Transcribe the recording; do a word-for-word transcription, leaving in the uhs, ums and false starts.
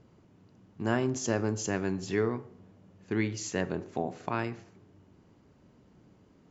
nine seven seven zero three seven four five